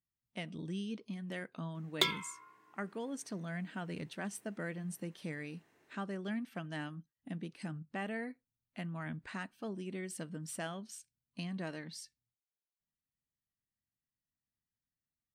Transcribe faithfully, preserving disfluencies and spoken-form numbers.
and lead in their own ways. Our goal is to learn how they address the burdens they carry, how they learn from them, and become better and more impactful leaders of themselves and others.